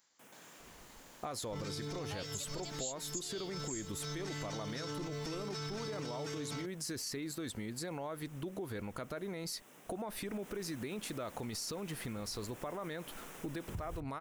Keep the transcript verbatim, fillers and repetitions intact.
As obras e projetos propostos serão incluídos pelo Parlamento no Plano Plurianual dois mil e dezesseis a dois mil e dezenove do governo catarinense, como afirma o presidente da Comissão de Finanças do Parlamento, o deputado Marcos